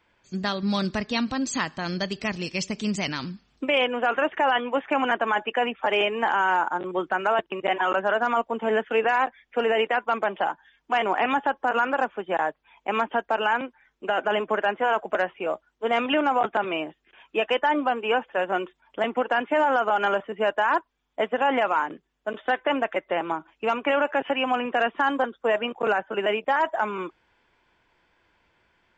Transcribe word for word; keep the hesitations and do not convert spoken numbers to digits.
del món. Per què han pensat en dedicar-li aquesta quinzena? Bé, nosaltres cada any busquem una temàtica diferent eh, envoltant de la quinzena. Aleshores, amb el Consell de Solidaritat vam pensar, bueno, hem estat parlant de refugiats, hem estat parlant de, de la importància de la cooperació, donem-li una volta més. I aquest any vam dir, ostres, doncs, la importància de la dona a la societat és rellevant. Doncs tractem d'aquest tema. I vam creure que seria molt interessant doncs, poder vincular solidaritat amb